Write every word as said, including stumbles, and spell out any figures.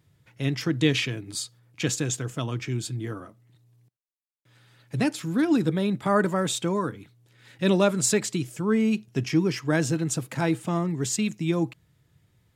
and traditions, just as their fellow Jews in Europe. And that's really the main part of our story. In eleven sixty-three, the Jewish residents of Kaifeng received the oak